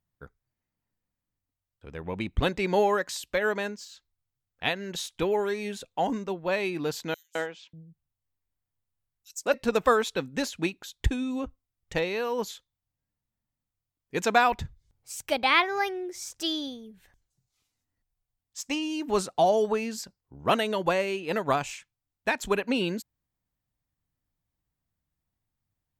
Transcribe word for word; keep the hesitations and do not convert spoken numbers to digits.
So there will be plenty more experiments and stories on the way, listeners. Let's get to the first of this week's two tales. It's about Skedaddling Steve. Steve was always running away in a rush. That's what it means